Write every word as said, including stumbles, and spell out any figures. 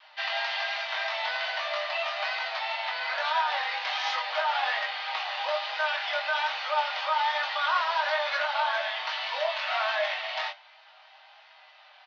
Грай,